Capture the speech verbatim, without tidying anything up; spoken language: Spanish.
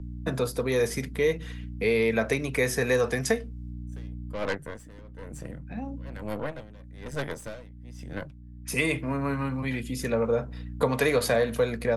Entonces te voy a decir que eh, la técnica es el Edo Tensei. Sí, correcto, sí, yo te enseño. Ah, Bueno, muy bueno, mira. Y eso que está difícil, ¿no? sí, muy, muy, muy, muy difícil, la verdad. Como te digo, o sea, él fue el creador